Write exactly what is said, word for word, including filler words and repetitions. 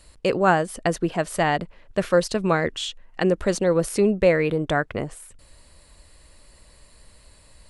It was, as we have said, the first of March, and the prisoner was soon buried in darkness.